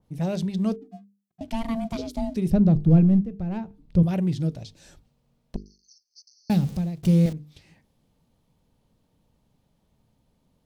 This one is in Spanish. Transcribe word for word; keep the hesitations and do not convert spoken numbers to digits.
utilizadas mis notas. ¿Qué herramientas estoy utilizando actualmente para tomar mis notas? Para que